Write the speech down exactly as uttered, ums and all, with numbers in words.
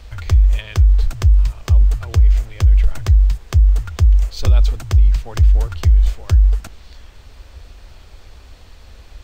and uh, away from the other track. So that's what the forty-four Q is for.